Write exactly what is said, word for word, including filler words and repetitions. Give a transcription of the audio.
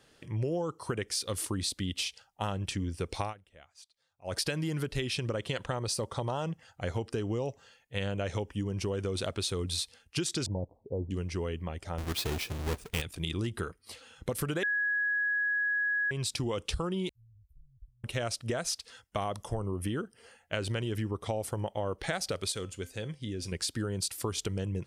more critics of free speech onto the podcast. I'll extend the invitation, but I can't promise they'll come on. I hope they will, and I hope you enjoy those episodes just as much as you enjoyed my conversation with Anthony Leaker. But for today, to attorney podcast guest Bob Kornrevier. As many of you recall from our past episodes with him, he is an experienced First Amendment